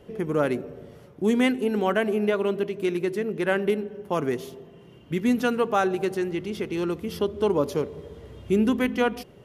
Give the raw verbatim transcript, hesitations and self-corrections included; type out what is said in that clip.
February. Women in modern India গ্রন্থটি কে লিখেছেন? গেরান্ডিন ফরবেস। বিপিনচন্দ্র পাল লিখেছেন যেটি, সেটি হলো কি সত্তর বছর। হিন্দু পেট্রিয়ট